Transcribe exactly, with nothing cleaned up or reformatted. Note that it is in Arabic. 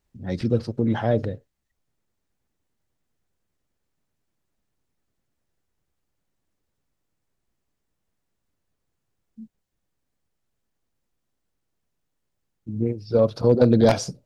هيفيدك في كل حاجة. بالظبط، هو ده اللي بيحصل.